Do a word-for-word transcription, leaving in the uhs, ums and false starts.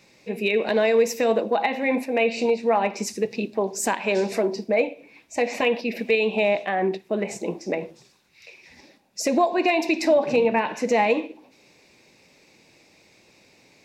View, and I always feel that whatever information is right is for the people sat here in front of me. So thank you for being here and for listening to me. So what we're going to be talking about today